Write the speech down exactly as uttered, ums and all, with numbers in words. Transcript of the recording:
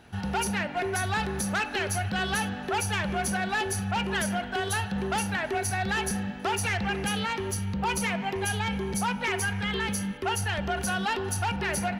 Hotel,